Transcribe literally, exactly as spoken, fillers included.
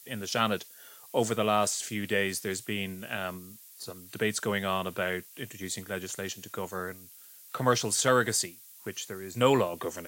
in the Seanad over the last few days, there's been um, some debates going on about introducing legislation to govern commercial surrogacy, which there is no law governing.